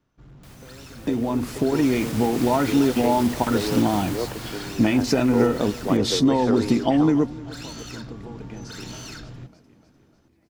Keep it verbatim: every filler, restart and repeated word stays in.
A one forty-eight vote, largely along partisan lines. Maine Senator Snowe was the only Republican to vote against the amendment.